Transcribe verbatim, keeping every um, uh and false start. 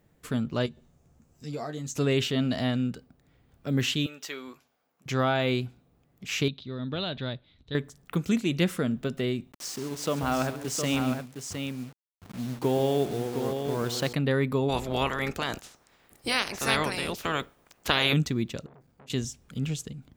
different, like the art installation and a machine to dry, shake your umbrella dry. They're completely different, but they still somehow have the same have the same goal or, or secondary goal of watering plants. Yeah, exactly. So they all sort of tie into each other, which is interesting.